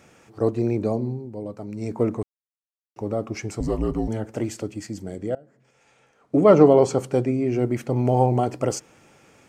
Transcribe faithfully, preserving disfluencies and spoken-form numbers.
rodinný dom, bolo tam niekoľko škoda, tuším som zahľadol nejak tristo tisíc v médiách. Uvažovalo sa vtedy, že by v tom mohol mať prst